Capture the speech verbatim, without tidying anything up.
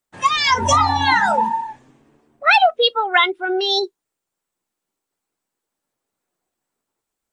Go, go! Why do people run from me?